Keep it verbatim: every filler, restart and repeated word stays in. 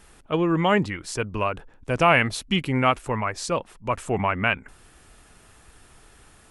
I will remind you, said Blood, that I am speaking not for myself, but for my men.